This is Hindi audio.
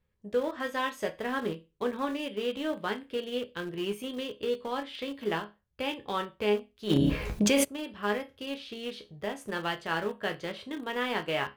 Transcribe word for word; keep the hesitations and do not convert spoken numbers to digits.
दो हज़ार सत्रह में उन्होंने रेडियो वन के लिए अंग्रेजी में एक और श्रृंखला टेन ऑन टेन की, जिसमें भारत के शीर्ष दस नवाचारों का जश्न मनाया गया।